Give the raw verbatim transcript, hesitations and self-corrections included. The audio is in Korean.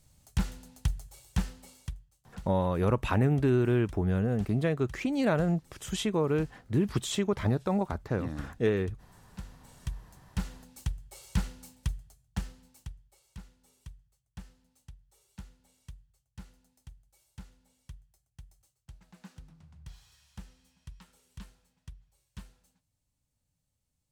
어, 여러 반응들을 보면은 굉장히 그 퀸이라는 수식어를 늘 붙이고 다녔던 것 같아요. 네. 예.